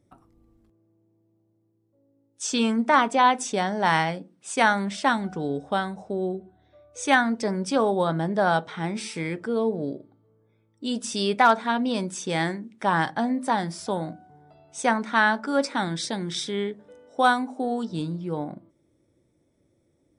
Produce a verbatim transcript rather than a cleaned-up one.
请大家前来向上主欢呼，向拯救我们的磐石歌舞，一起到他面前感恩赞颂，向他歌唱圣诗，欢呼吟咏。